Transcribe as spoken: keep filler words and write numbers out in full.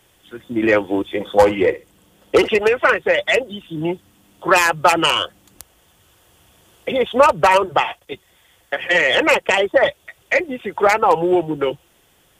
six million votes in four years. And in France, N D C Krabana. He's not bound by it. And like I said, N D C Krana Muomuno.